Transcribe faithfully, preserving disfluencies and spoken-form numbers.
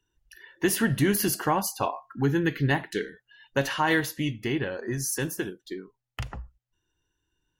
This reduces crosstalk within the connector that higher speed data is sensitive to.